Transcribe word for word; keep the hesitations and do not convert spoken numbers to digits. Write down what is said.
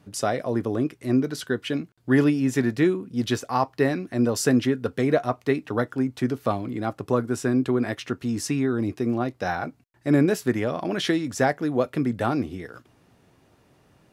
website. I'll leave a link in the description. Really easy to do. You just opt in and they'll send you the beta update directly to the phone. You don't have to plug this into an extra P C or anything like that. And in this video, I want to show you exactly what can be done here.